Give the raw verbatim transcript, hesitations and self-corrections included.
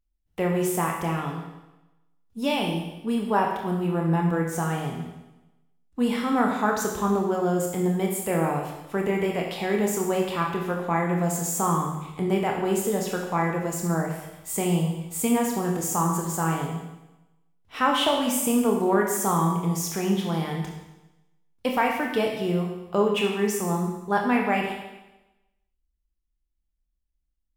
There we sat down. Yea, we wept when we remembered Zion. We hung our harps upon the willows in the midst thereof, for there they that carried us away captive required of us a song, and they that wasted us required of us mirth, saying, Sing us one of the songs of Zion. How shall we sing the Lord's song in a strange land? If I forget you, O Jerusalem, let my right